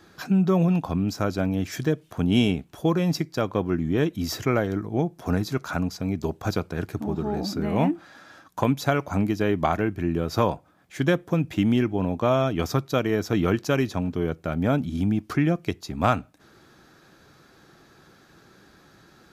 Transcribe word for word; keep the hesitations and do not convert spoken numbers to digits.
한동훈 검사장의 휴대폰이 포렌식 작업을 위해 이스라엘로 보내질 가능성이 높아졌다 이렇게 보도를 했어요. 네. 검찰 관계자의 말을 빌려서 휴대폰 비밀번호가 여섯 자리에서 열 자리 정도였다면 이미 풀렸겠지만